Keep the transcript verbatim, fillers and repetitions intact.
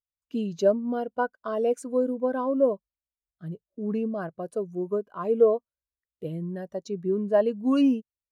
की जंप मारपाक आलेक्स वयर उबो रावलो आनी उडी मारपाचो वगत आयलो तेन्ना ताची भिवन जाली गुळी.